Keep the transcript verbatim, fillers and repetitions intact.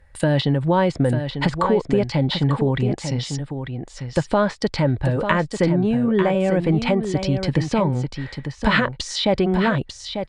version of Wiseman version has caught the attention of audiences. The faster tempo adds a new layer of intensity to the song, perhaps shedding light